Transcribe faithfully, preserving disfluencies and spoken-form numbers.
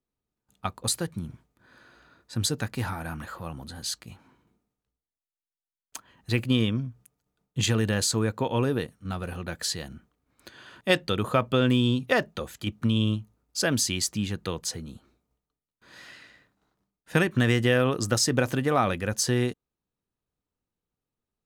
A k ostatním jsem se taky hádám nechoval moc hezky. Řekni jim, že lidé jsou jako olivy, navrhl Daxien. Je to duchaplný, je to vtipný, jsem si jistý, že to ocení. Filip nevěděl, zda si bratr dělá legraci,